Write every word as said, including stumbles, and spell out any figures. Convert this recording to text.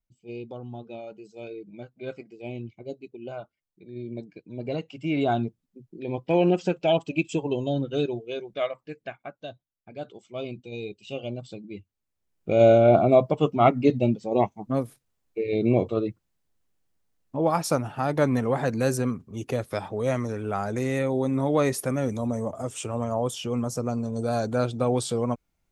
في برمجة ديزاين جرافيك ديزاين، الحاجات دي كلها المج... مجالات كتير يعني. لما تطور نفسك تعرف تجيب شغل اونلاين غيره وغيره، وتعرف تفتح حتى حاجات اوفلاين ت- تشغل نفسك بيها. فانا اتفق معاك جدا بصراحة بس في النقطة دي. هو احسن حاجة ان الواحد لازم يكافح ويعمل اللي عليه، وان هو يستمر، ان هو ما يوقفش، ان هو ما يقعدش يقول مثلا ان ده ده ده وصل وانا